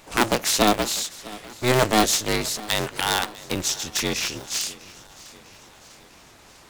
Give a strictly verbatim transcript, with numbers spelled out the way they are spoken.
public service, universities and art institutions.